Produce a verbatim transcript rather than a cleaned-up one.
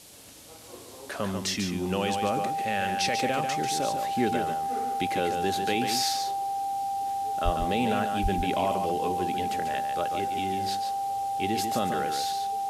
Come to Noisebug and check it out yourself. Hear them, because this bass uh, may not even be audible over the internet, but it is, it is thunderous.